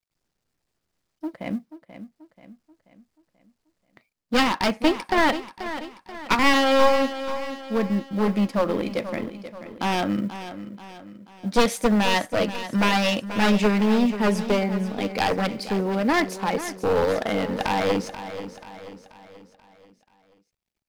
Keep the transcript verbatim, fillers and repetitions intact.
Okay, okay, okay, okay, okay, okay. Yeah, I think yeah, that I, think that I, I would would be totally different. Um, um, just in that, like, my my journey has been, like, I went to an arts high school, and I